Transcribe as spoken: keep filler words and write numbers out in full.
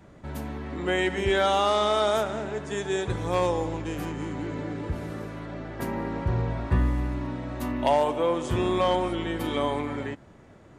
Maybe I didn't hold you all those lonely, lonely